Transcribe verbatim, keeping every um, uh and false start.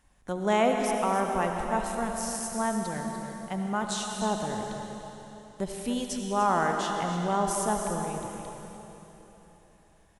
The legs are by preference slender and much feathered, the feet large and well separated.